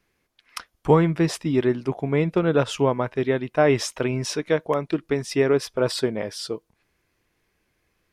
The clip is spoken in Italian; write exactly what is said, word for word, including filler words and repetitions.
Può investire il documento nella sua materialità estrinseca quanto il pensiero espresso in esso.